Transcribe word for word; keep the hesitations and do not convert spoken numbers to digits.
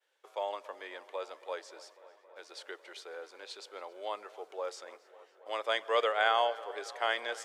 fallen from me in pleasant places, as the scripture says, and it's just been a wonderful blessing. I want to thank Brother Al for his kindness.